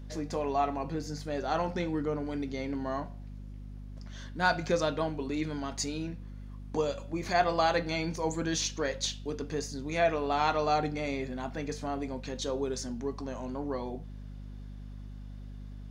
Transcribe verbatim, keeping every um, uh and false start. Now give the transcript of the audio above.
actually told a lot of my business fans, I don't think we're going to win the game tomorrow. Not because I don't believe in my team, but we've had a lot of games over this stretch with the Pistons. We had a lot, a lot of games, and I think it's finally going to catch up with us in Brooklyn on the road.